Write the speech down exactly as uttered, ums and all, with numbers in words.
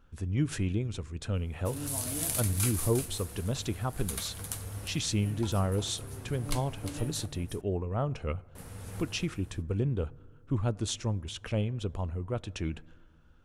The new feelings of returning health and the new hopes of domestic happiness, she seemed desirous to impart her felicity to all around her, but chiefly to Belinda, who had the strongest claims upon her gratitude.